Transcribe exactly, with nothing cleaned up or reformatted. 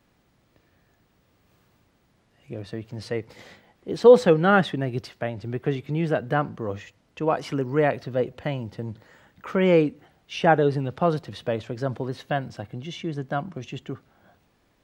There you go, so you can see. It's also nice with negative painting because you can use that damp brush to actually reactivate paint and create shadows in the positive space. For example, this fence, I can just use the damp brush just to